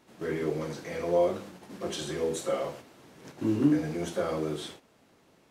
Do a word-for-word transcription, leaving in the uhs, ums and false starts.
radio one's analog, which is the old style, mm-hmm. and the new style is